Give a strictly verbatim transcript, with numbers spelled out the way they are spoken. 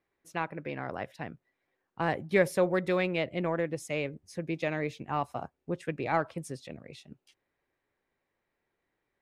It's not going to be in our lifetime. Uh, yeah, so we're doing it in order to save. This would be Generation Alpha, which would be our kids' generation.